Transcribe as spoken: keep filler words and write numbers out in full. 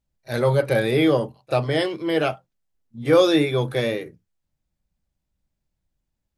Es lo que te digo. También, mira, yo digo que